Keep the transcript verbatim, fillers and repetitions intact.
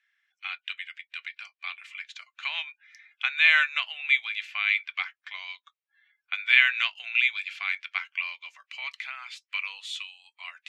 at w w w dot banterflix dot com, and there not only will you find the backlog, and there not only will you find the backlog of our podcast, but also our